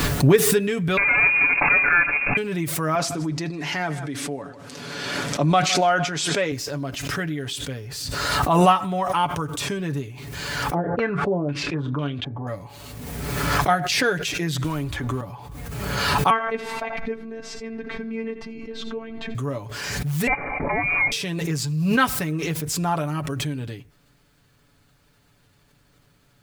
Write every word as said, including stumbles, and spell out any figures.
With the new building, opportunity for us that we didn't have before. A much larger space, a much prettier space, a lot more opportunity. Our influence is going to grow. Our church is going to grow. Our effectiveness in the community is going to grow. This is nothing if it's not an opportunity.